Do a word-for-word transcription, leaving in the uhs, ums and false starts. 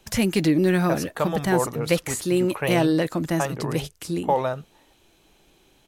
Tänker du när du hör kompetensväxling eller kompetensutveckling?